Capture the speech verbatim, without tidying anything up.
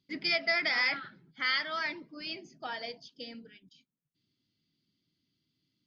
Educated at Harrow and Queen's College, Cambridge.